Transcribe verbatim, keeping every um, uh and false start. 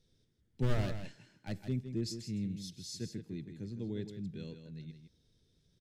But I think this team specifically, because of the way it's been built and the